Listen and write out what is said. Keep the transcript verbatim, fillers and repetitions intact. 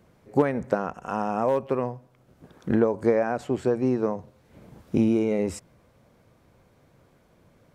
cuenta a otro lo que ha sucedido y es